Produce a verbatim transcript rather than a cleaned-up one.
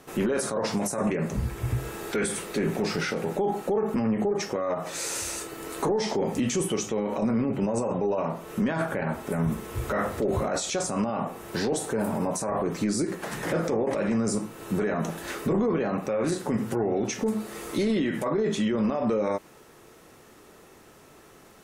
является хорошим адсорбентом. То есть ты кушаешь эту корочку, ну не корочку, а крошку, и чувствуешь, что она минуту назад была мягкая, прям как пуха, а сейчас она жесткая, она царапает язык. Это вот один из вариантов. Другой вариант — взять какую-нибудь проволочку и погреть ее над